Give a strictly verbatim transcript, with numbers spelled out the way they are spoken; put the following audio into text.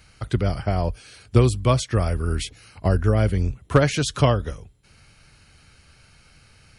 talked about how those bus drivers are driving precious cargo